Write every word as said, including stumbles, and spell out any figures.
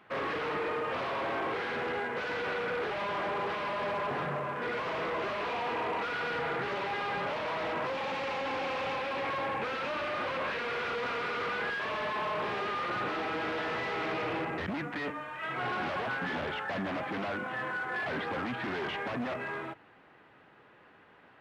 Emite la voz de la España nacional al servicio de España